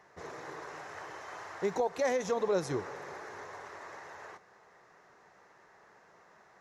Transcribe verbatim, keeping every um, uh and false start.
em qualquer região do Brasil.